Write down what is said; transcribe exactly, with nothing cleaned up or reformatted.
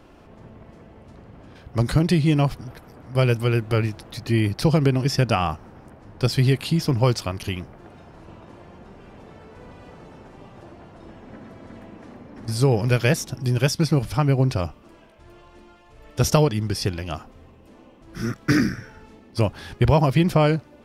Man könnte hier noch, weil, weil, weil die, die Zuganbindung ist ja da, dass wir hier Kies und Holz rankriegen. So, und der Rest, den Rest müssen wir, fahren wir runter. Das dauert eben ein bisschen länger. So, wir brauchen auf jeden Fall